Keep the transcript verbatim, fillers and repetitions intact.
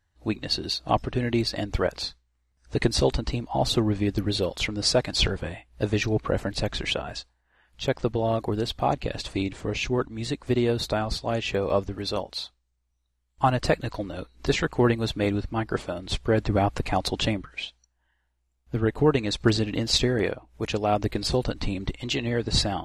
weaknesses, opportunities, and threats. The consultant team also reviewed the results from the second survey, a visual preference exercise. Check the blog or this podcast feed for a short music video style slideshow of the results. On a technical note, this recording was made with microphones spread throughout the council chambers. The recording is presented in stereo, which allowed the consultant team to engineer the sound